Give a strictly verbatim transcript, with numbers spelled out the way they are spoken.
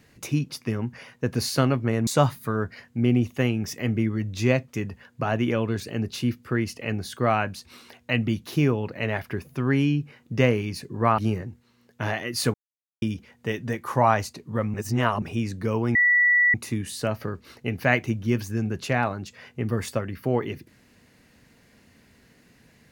teach them that the Son of Man suffer many things and be rejected by the elders and the chief priests and the scribes and be killed, and after three days rise again. Uh, so that, that Christ remains now. He's going to suffer. In fact, he gives them the challenge in verse thirty-four. If